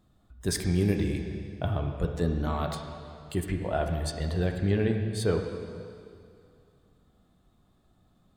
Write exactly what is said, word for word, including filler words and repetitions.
this community, um, but then not give people avenues into that community. So